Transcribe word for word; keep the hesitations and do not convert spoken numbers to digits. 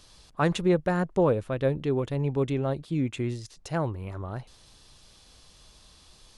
I'm to be a bad boy if I don't do what anybody like you chooses to tell me, am I?